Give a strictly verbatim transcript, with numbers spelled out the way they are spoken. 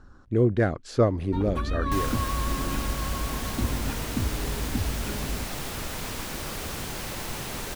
No doubt some he loves are here.